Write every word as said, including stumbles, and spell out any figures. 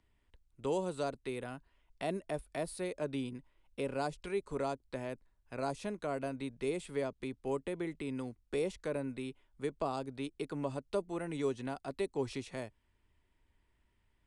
ਦੋ ਹਜ਼ਾਰ ਤੇਰਾਂ ਐੱਨ ਐੱਫ ਐੱਸ ਏ ਅਧੀਨ ਇਹ ਰਾਸ਼ਟਰੀ ਖੁਰਾਕ ਤਹਿਤ ਰਾਸ਼ਨ ਕਾਰਡਾਂ ਦੀ ਦੇਸ਼ ਵਿਆਪੀ ਪੋਰਟੇਬਿਲਟੀ ਨੂੰ ਪੇਸ਼ ਕਰਨ ਦੀ ਵਿਭਾਗ ਦੀ ਇੱਕ ਮਹੱਤਵਪੂਰਣ ਯੋਜਨਾ ਅਤੇ ਕੋਸ਼ਿਸ਼ ਹੈ।